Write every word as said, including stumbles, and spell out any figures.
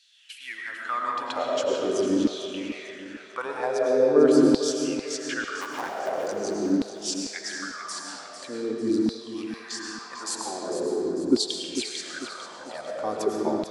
Few have come into touch with his beauty, but it has been a mercy to see his church by thousands of experts to music in the schools, the students, and the concert hall.